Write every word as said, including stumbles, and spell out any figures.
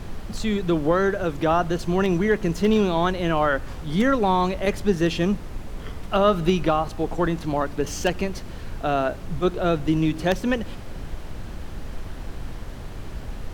to the Word of God this morning. We are continuing on in our year-long exposition of the Gospel according to Mark, the second uh, book of the New Testament.